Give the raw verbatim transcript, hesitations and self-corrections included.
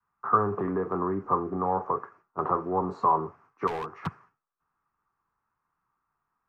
currently live in Repong, Norfolk, and have one son, George.